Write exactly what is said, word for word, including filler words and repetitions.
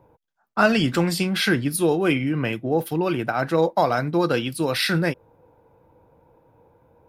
安利中心是一座位于美国佛罗里达州奥兰多的一座室内